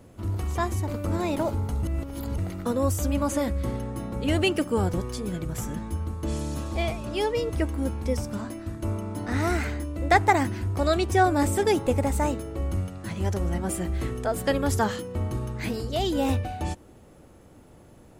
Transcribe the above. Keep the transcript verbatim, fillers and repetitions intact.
さっさと帰ろ。あの、すみません。郵便局はどっちになります？え、郵便局ですか？ああ、だったらこの道をまっすぐ行ってください。ありがとうございます。助かりました。いえいえ。